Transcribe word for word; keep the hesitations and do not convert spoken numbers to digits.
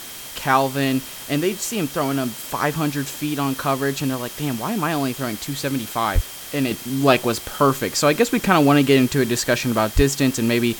Calvin, and they'd see him throwing them five hundred feet on coverage, and they're like, damn, why am I only throwing two seventy-five? And it like was perfect. So I guess we kind of want to get into a discussion about distance and maybe